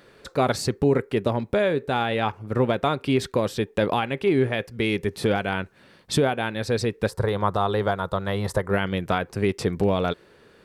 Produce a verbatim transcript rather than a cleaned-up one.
karssipurkki tuohon pöytään ja ruvetaan kiskoa sitten, ainakin yhdet biitit syödään, syödään ja se sitten striimataan livenä tonne Instagramin tai Twitchin puolelle.